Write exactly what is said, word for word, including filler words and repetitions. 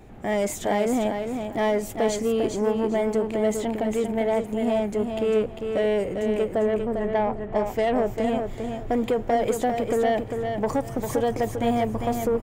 style है, specially वो women जो कि वेस्टर्न कंट्रीज में रहती हैं, जो कि जिनके कलर बहुत ज़्यादा फेयर होते हैं, उनके ऊपर इस तरह के कलर बहुत खूबसूरत लगते हैं, बहुत